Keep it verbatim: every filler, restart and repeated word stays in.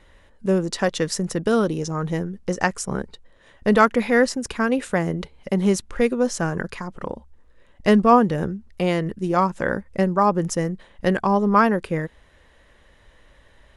though the touch of sensibility is on him, is excellent, and Doctor Harrison's county friend and his prig of a son are capital, and Bondum, and the author, and Robinson, and all the minor characters